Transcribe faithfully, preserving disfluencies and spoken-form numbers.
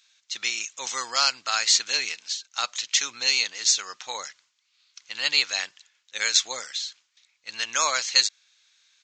to be overrun by civilians. Up to two million is the report. In any event, there is worse. In the north, Hezbollah